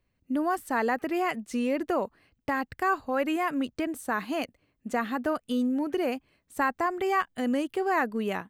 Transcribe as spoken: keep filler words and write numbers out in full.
ᱱᱚᱶᱟ ᱥᱟᱞᱟᱫ ᱨᱮᱭᱟᱜ ᱡᱤᱭᱟᱹᱲ ᱫᱚ ᱴᱟᱴᱠᱟ ᱦᱚᱭ ᱨᱮᱭᱟᱜ ᱢᱤᱫᱴᱟᱝ ᱥᱟᱸᱦᱮᱫ ᱡᱟᱦᱟᱸ ᱫᱚ ᱤᱧ ᱢᱩᱫᱽᱨᱮ ᱥᱟᱛᱟᱢ ᱨᱮᱭᱟᱜ ᱟᱹᱱᱟᱹᱭᱠᱟᱹᱣᱮ ᱟᱹᱜᱩᱭᱟ ᱾